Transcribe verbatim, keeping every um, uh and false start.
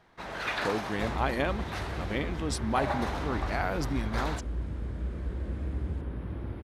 program. I am evangelist Mike McCurry as the announcer.